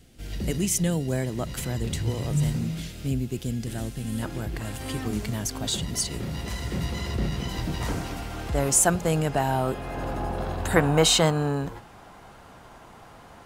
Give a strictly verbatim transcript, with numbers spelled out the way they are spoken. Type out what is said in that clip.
At least know where to look for other tools and maybe begin developing a network of people you can ask questions to. There's something about permission